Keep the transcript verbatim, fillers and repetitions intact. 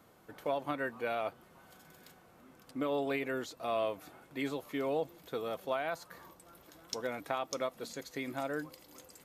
twelve hundred uh, milliliters of diesel fuel to the flask. We're going to top it up to sixteen hundred.